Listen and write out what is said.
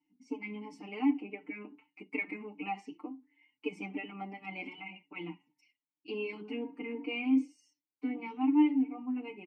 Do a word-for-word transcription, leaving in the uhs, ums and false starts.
Cien años de soledad, que yo creo que, creo que es un clásico, que siempre lo mandan a leer en las escuelas. Y otro creo que es Doña Bárbara de Rómulo Gallego.